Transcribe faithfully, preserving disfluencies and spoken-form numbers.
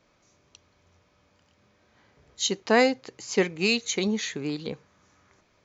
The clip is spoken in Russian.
читает сергей чанишвили